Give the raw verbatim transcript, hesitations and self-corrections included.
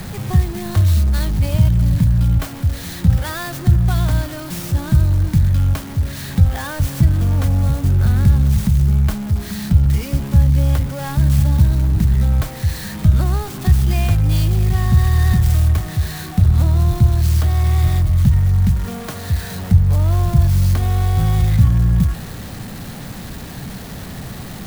Ты поймешь, наверное, к разным полюсам растянула нас. Ты поверь глазам, но в последний раз, может, позже.